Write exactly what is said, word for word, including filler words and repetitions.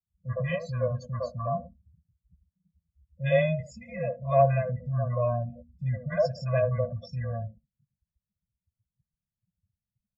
Okay, so this works now. And you see it automatically turned on to press it, so I have to go from zero.